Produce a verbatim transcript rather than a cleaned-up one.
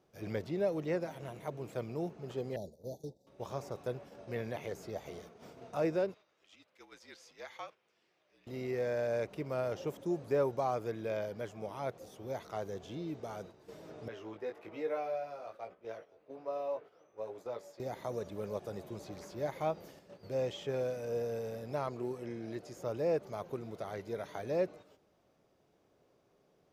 المدينة، ولهذا احنا نحب نثمنوه من جميع النواحي وخاصة من الناحية السياحية. أيضا جيت كوزير سياحة اللي كما شفتوا بداوا بعض المجموعات السواح قاعدة تجي بعد مجهودات كبيرة قامت بها الحكومة ووزارة السياحة والديوان الوطني التونسي للسياحة باش نعملوا الاتصالات مع كل متعاقدي الرحلات